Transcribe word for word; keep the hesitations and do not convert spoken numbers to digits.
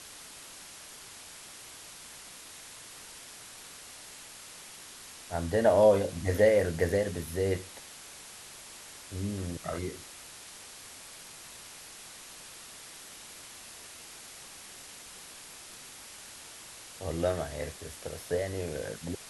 عندنا اه الجزائر الجزائر بالذات. امم حقيقة. والله ما عارف يا اسطى، بس يعني